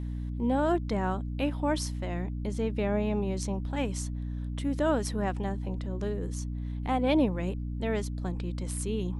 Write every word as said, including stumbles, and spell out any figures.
No doubt, a horse fair is a very amusing place to those who have nothing to lose. At any rate, there is plenty to see.